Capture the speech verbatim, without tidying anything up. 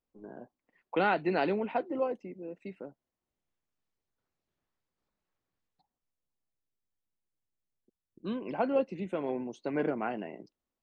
ما كلنا عدينا عليهم ولحد دلوقتي فيفا. امم لحد دلوقتي فيفا م- مستمره معانا يعني.